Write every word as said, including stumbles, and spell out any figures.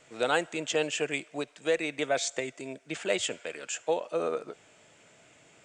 the nineteenth century with very devastating deflation periods. Or, uh,